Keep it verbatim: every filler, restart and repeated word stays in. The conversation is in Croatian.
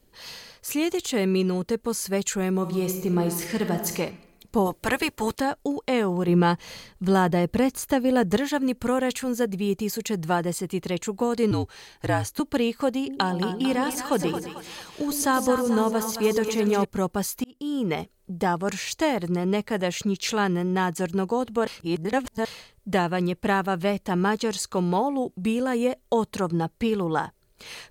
Sljedeće minute posvećujemo vijestima iz Hrvatske. Po prvi puta u eurima vlada je predstavila državni proračun za dvije tisuće dvadeset treću godinu. Rastu prihodi, ali i rashodi. U Saboru nova svjedočenja o propasti I N E. Davor Štern, nekadašnji član nadzornog odbora i davanje prava veta mađarskom molu bila je otrovna pilula.